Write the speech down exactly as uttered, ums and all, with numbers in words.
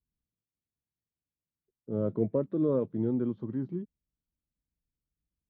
Ah, comparto la opinión del oso grizzly.